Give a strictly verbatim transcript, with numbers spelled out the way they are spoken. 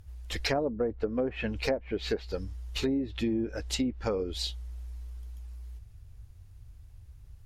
To calibrate the motion capture system, please do a T-pose.